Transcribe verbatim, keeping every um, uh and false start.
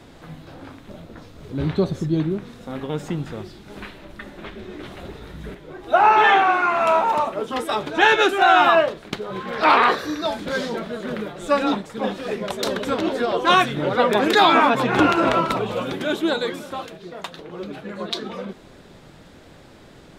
La victoire, ça fait bien dur. C'est un grand signe, ça. Ah, j'aime ça. Ah, non, ça bien joué, Alex.